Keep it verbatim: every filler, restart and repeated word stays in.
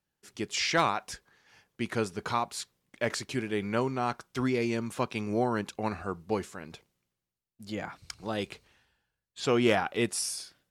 gets shot because the cops executed a no-knock three a.m. fucking warrant on her boyfriend. Yeah. Like, so yeah, it's